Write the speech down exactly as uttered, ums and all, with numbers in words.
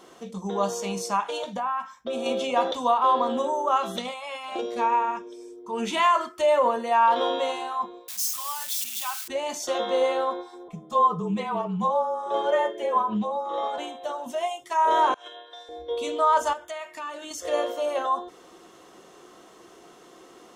Rua sem saída, me rende a tua alma nua, vem cá. Congelo teu olhar no meu, esconde que já percebeu que todo meu amor é teu amor, então vem cá. Que nós até Caio escreveu.